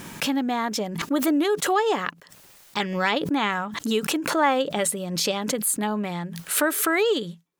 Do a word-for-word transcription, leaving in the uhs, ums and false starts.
can imagine with a new toy app. And right now, you can play as the Enchanted Snowman for free.